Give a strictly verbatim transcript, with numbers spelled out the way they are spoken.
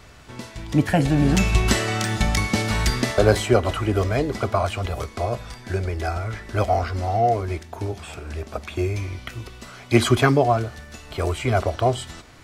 Maîtresse de maison. Elle assure dans tous les domaines, préparation des repas, le ménage, le rangement, les courses, les papiers et tout. Et le soutien moral, qui a aussi une importance